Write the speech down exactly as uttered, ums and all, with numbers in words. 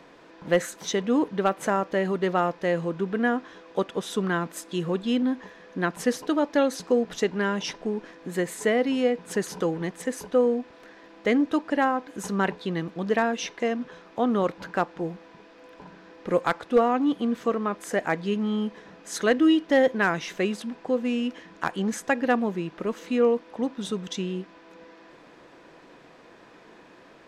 Ve středu dvacátého devátého dubna od osmnácti hodin na cestovatelskou přednášku ze série Cestou necestou, tentokrát s Martinem Odrážkem o Nordkapu. Pro aktuální informace a dění sledujte náš facebookový a instagramový profil Klub Zubří.